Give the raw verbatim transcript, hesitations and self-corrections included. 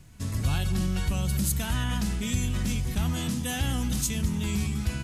Riding across the sky, he'll be coming down the chimney.